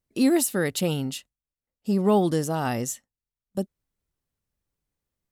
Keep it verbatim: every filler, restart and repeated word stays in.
Ears for a change. He rolled his eyes. But